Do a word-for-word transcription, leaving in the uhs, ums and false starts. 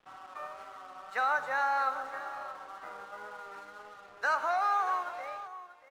Georgia, the whole